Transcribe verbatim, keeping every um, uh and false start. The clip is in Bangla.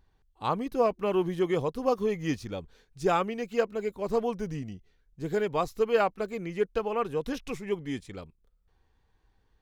আমি তো আপনার অভিযোগে হতবাক হয়ে গিয়েছিলাম যে আমি নাকি আপনাকে কথা বলতে দিইনি, যেখানে বাস্তবে আপনাকে নিজেরটা বলার যথেষ্ট সুযোগ দিয়েছিলাম।